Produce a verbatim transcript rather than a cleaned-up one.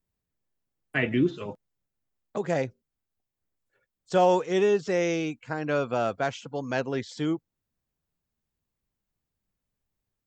I do so. Okay. So it is a kind of a vegetable medley soup.